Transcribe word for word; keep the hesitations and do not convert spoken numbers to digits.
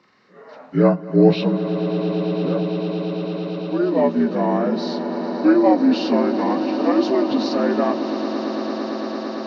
Yeah, awesome. Yeah. We love you guys. We love you so much. I just wanted to say that